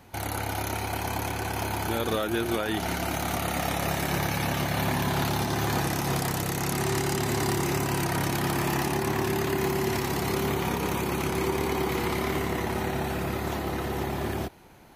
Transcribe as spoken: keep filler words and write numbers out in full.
राजेश भाई